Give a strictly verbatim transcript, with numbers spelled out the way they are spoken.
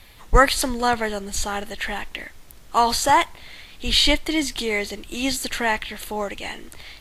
worked some levers on the side of the tractor. All set, he shifted his gears and eased the tractor forward again.